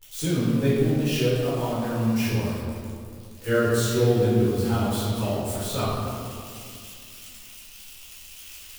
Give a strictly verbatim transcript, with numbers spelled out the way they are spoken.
Soon they pulled the ship up on their own shore. Eric strolled into his house and called for supper.